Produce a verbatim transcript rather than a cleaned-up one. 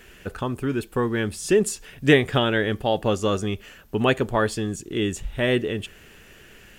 have come through this program since Dan Connor and Paul Posluszny, but Micah Parsons is head and